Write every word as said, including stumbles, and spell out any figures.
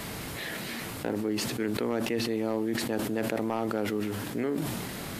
Arba į stiprintuvą tiesiai jau vyks net ne per magą, žodžiu. Nu,